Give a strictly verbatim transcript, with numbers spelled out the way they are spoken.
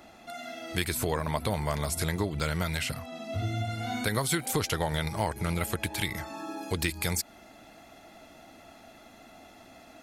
vilket får honom att omvandlas till en godare människa. Den gavs ut första gången arton fyrtiotre och Dickens